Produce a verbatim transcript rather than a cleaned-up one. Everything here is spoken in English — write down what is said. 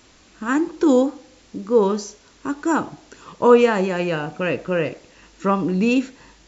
hantu ghost how come oh ya ya ya correct correct from live